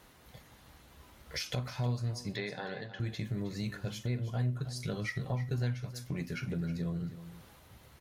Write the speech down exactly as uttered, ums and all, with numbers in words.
Stockhausens Idee einer intuitiven Musik hat neben rein künstlerischen auch gesellschaftspolitische Dimensionen.